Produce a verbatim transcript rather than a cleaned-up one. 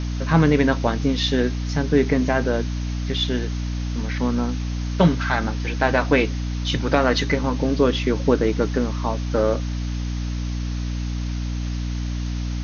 他们那边的环境是相对更加的，就是怎么说呢，动态嘛，就是大家会去不断的去更换工作，去获得一个更好的